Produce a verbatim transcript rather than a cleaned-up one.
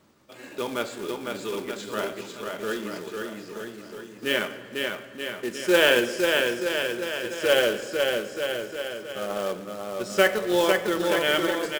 Don't mess with it. Don't mess with it. It'll get scratched. Get scratched. Very easily. Very easily. Very easily. Now, now, now. It says, says, says, it says, says, says, um, the second law of thermodynamics